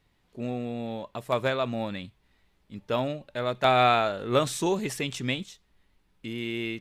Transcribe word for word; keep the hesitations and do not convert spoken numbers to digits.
com a Favela Money. Então ela tá, lançou recentemente e